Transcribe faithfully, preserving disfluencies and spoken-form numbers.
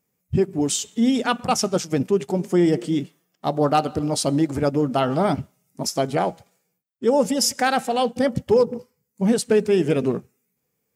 recurso. E a Praça da Juventude, como foi aqui abordada pelo nosso amigo vereador Darlan, na Cidade Alta, eu ouvi esse cara falar o tempo todo, com respeito aí, vereador.